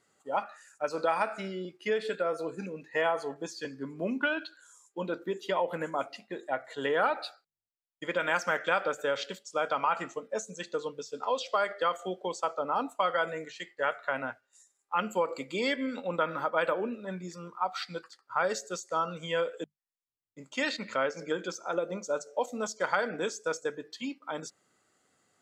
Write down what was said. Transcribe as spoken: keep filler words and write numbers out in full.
Ja, also da hat die Kirche da so hin und her so ein bisschen gemunkelt und es wird hier auch in dem Artikel erklärt. Hier wird dann erstmal erklärt, dass der Stiftsleiter Martin von Essen sich da so ein bisschen ausschweigt. Ja, Fokus hat da eine Anfrage an den geschickt, der hat keine Antwort gegeben. Und dann weiter unten in diesem Abschnitt heißt es dann hier, in Kirchenkreisen gilt es allerdings als offenes Geheimnis, dass der Betrieb eines